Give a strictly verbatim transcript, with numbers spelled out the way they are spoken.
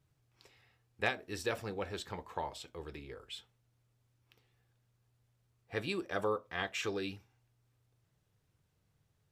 That is definitely what has come across over the years. Have you ever actually